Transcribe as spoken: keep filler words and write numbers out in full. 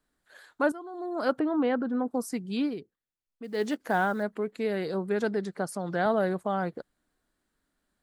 Mas eu não, não- eu tenho medo de não conseguir me dedicar, né? Porque eu vejo a dedicação dela e eu falo, ai,